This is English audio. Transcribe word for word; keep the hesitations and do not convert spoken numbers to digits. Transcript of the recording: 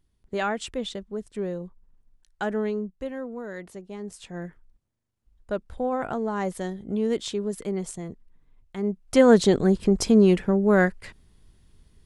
The archbishop withdrew, uttering bitter words against her. But poor Eliza knew that she was innocent, and diligently continued her work.